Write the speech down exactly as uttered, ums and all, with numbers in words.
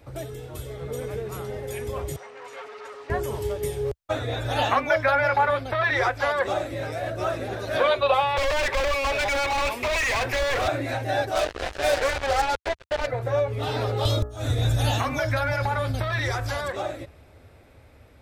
গ্রামের মানুষ তৈরি আছে, লড়াই করুন, গ্রামের মানুষ তৈরি আছে, গ্রামের মানুষ তৈরি আছে।